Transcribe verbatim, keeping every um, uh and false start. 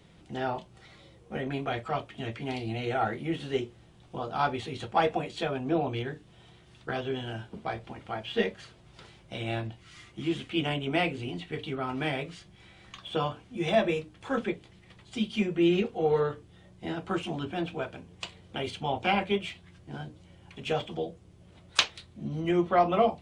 Now, what I mean by a cross between a P ninety and A R, it uses a, well, obviously it's a five point seven millimeter rather than a five point five six, and it uses P ninety magazines, fifty round mags, so you have a perfect C Q B or you know, personal defense weapon. Nice small package, you know, adjustable, no problem at all.